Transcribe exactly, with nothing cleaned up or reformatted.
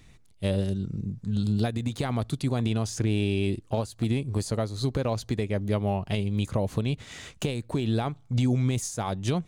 Eh, la dedichiamo a tutti quanti i nostri ospiti, in questo caso super ospite che abbiamo ai microfoni, che è quella di un messaggio